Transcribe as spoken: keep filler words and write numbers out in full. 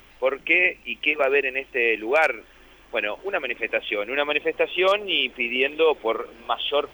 ¿Por qué y qué va a haber en este lugar? Bueno, una manifestación, una manifestación y pidiendo por mayor